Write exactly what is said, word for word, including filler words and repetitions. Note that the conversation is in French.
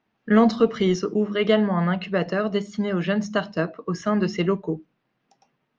L'entreprise ouvre également un incubateur destiné aux jeunes start-up au sein de ses locaux.